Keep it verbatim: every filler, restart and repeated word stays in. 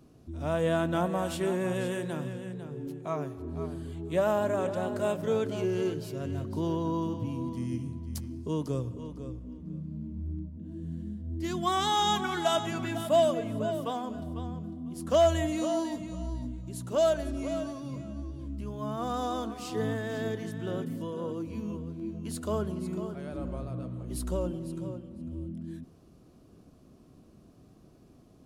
Ayana mashena, ay, yara takavrodi salakobidi, oh God. The one who loved you before you were formed is calling you, is calling you. The one who shed his blood for you is calling you, is calling you.